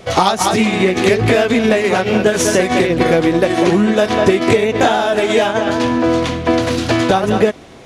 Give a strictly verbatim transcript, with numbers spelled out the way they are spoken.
ஆஸ்தியை கேட்கவில்லை, அந்தஸ்தை கேட்கவில்லை, உள்ளத்தை கேட்டாரையா தங்க